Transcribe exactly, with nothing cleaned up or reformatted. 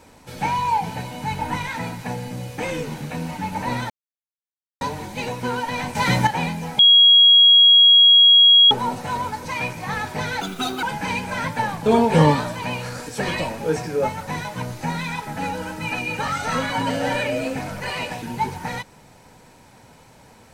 Donc, non. C'est le temps. Ouais, excuse-moi.